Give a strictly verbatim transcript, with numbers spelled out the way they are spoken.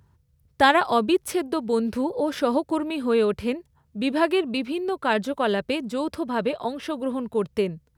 তাঁরা অবিচ্ছেদ্য বন্ধু ও সহকর্মী হয়ে ওঠেন, বিভাগের বিভিন্ন কার্যকলাপে যৌথভাবে অংশগ্রহণ করতেন।